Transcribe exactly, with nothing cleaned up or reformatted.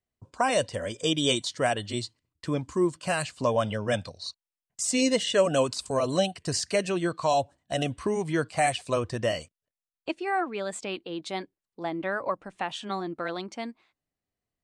proprietary eighty-eight strategies to improve cash flow on your rentals. See the show notes for a link to schedule your call and improve your cash flow today. If you're a real estate agent, lender, or professional in Burlington,